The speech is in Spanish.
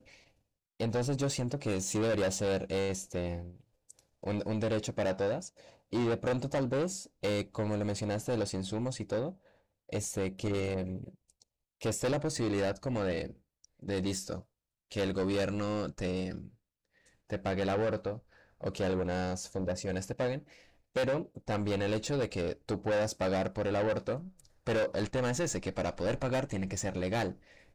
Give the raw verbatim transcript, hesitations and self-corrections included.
Entonces yo siento que sí debería ser este un, un derecho para todas. Y de pronto tal vez, eh, como lo mencionaste de los insumos y todo, este, que, que esté la posibilidad como de, de listo, que el gobierno te, te pague el aborto o que algunas fundaciones te paguen, pero también el hecho de que tú puedas pagar por el aborto, pero el tema es ese, que para poder pagar tiene que ser legal.